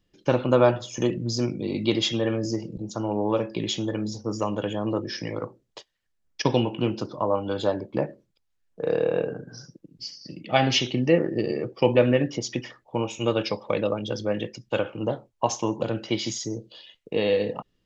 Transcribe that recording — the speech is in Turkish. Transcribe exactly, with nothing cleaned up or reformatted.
tarafında ben süre bizim e, gelişimlerimizi, insanoğlu olarak gelişimlerimizi hızlandıracağını da düşünüyorum. Çok umutluyum tıp alanında özellikle. Ee, Aynı şekilde e, problemlerin tespit konusunda da çok faydalanacağız bence tıp tarafında. Hastalıkların teşhisi, e,